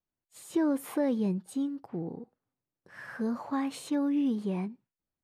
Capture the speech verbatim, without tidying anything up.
秀色掩金骨，荷花羞玉颜。